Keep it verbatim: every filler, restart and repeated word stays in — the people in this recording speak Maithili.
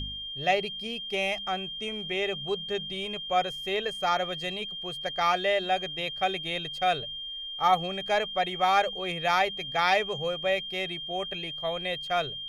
लड़िकीकेँ अन्तिम बेर बुध दिन परसेल सार्वजनिक पुस्तकालय लग देखल गेल छल आ हुनकर परिवार ओहि राति गाएब होबयके रिपोट लिखओने छल।